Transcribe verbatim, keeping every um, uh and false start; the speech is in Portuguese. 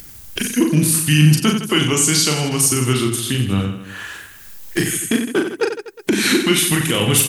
Um fino, depois vocês chamam uma cerveja de fino, não é? Mas porquê? Há uma